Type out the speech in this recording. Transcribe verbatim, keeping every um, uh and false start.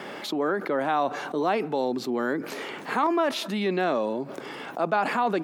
work or how light bulbs work, how much do you know about how the